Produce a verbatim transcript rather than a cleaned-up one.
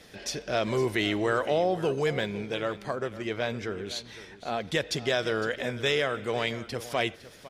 Uh, movie where all the women that are part of the Avengers uh, get together and they are going to fight